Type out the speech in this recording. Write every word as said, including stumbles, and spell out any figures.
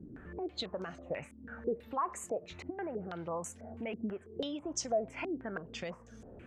edge of the mattress with flag stitch turning handles, making it easy to rotate the mattress